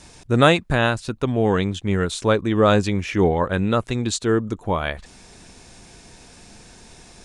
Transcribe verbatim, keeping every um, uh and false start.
The night passed at the moorings near a slightly rising shore, and nothing disturbed the quiet.